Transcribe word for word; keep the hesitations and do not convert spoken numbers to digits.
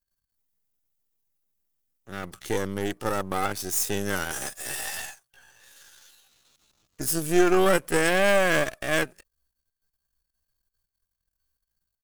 Ah, porque é meio pra baixo, assim, né? Isso virou até... É,